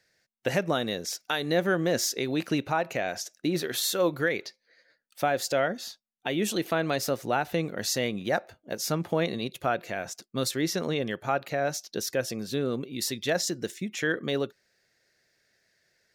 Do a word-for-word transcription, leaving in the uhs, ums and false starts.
The headline is, I never miss a weekly podcast. These are so great. Five stars. I usually find myself laughing or saying yep at some point in each podcast. Most recently in your podcast discussing Zoom, you suggested the future may look